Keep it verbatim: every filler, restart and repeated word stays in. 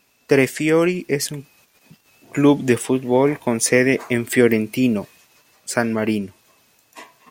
Tre Fiori es un club de fútbol con sede en Fiorentino, San Marino.